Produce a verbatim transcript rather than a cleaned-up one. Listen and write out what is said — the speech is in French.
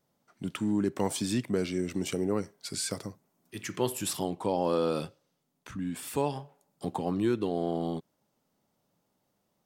de tous les plans physiques, bah, j'ai, je me suis amélioré, ça c'est certain. Et tu penses que tu seras encore euh, plus fort, encore mieux dans,